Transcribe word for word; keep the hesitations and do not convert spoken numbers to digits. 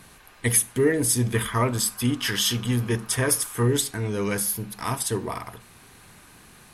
Experience is the hardest teacher. She gives the test first and the lesson afterward.